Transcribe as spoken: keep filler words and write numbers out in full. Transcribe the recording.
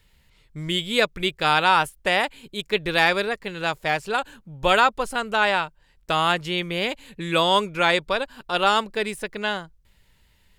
मिगी अपनी कारा आस्तै इक ड्राइवर रक्खने दा फैसला बड़ा पसंद आया तां जे में लांग ड्राइव पर अराम करी सकनां।